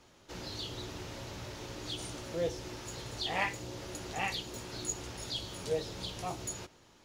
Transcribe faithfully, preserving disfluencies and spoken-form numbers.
Chris. Ah. Ah. Chris. Come.